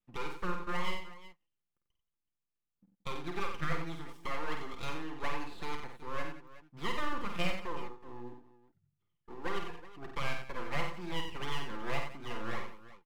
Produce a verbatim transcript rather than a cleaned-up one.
they start growing, and you get caught using steroids in any way, shape, or form, you're going to have to live with that for the rest of your career and the rest of your life.